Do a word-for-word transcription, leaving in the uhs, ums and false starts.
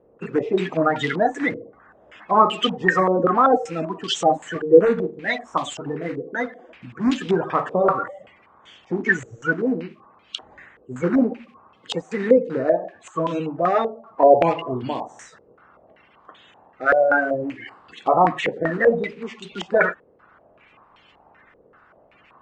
kırk beşe ilk ona girmez mi? Ama tutup cezalandırma arasında bu tür sansürlere gitmek, sansürlemeye gitmek büyük bir hatadır. Çünkü zulüm, zulüm kesinlikle sonunda abat olmaz. Ee, adam kefenler gitmiş gitmişler